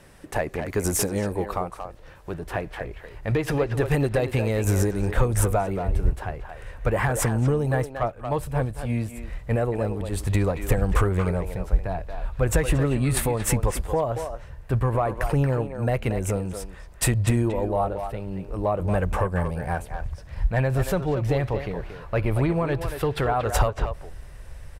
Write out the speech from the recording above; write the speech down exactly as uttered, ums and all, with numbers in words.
typing because it's an integral constant with the type trait. And basically what dependent typing is, is it encodes the value into the type. But it has some really nice, pro most of the time it's used in other languages to do like theorem proving and other things like that. But it's actually really useful in C plus plus to provide cleaner mechanisms to do a lot of things, a lot of metaprogramming aspects. And as a simple example here, like if we wanted to filter out a tuple,